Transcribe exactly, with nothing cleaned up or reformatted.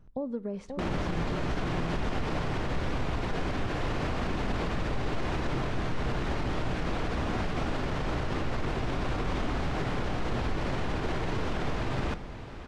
All the rest will